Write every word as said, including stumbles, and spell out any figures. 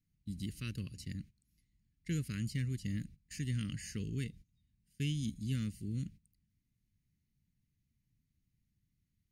以及发多少钱。这个法案签署前，世界上首位非裔亿万富翁